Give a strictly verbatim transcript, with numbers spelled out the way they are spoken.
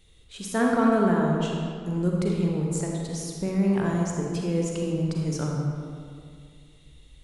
She sank on the lounge and looked at him with such despairing eyes that tears came into his own.